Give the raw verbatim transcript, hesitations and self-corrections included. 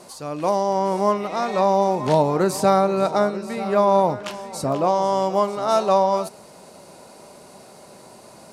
سلام علی وارث الانبیا، سلام علی